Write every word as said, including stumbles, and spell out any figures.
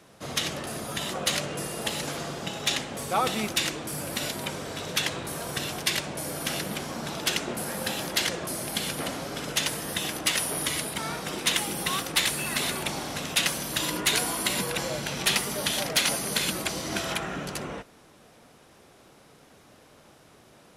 David!